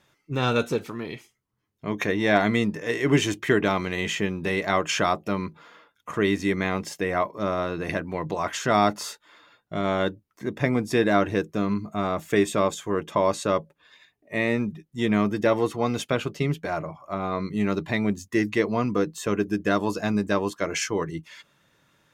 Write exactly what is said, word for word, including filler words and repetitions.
No, that's it for me. Okay, yeah. I mean, it was just pure domination. They outshot them crazy amounts. They out uh, they had more block shots. Uh, the Penguins did out hit them. Uh, face-offs were a toss-up. And, you know, the Devils won the special teams battle. Um, you know, the Penguins did get one, but so did the Devils, and the Devils got a shorty.